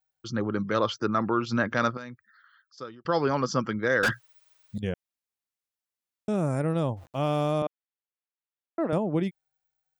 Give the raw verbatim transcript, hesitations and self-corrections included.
and they would embellish the numbers and that kind of thing. So you're probably onto something there. Yeah. Uh, I don't know. Uh, I don't know. What do you